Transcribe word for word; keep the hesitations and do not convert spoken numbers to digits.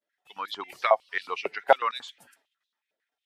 como dice Gustav, en los ocho escalones.